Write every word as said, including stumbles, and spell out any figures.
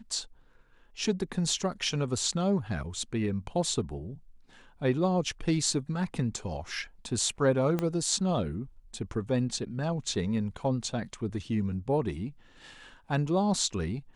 Should the construction of a snow house be impossible, a large piece of Macintosh to spread over the snow to prevent it melting in contact with the human body, and lastly,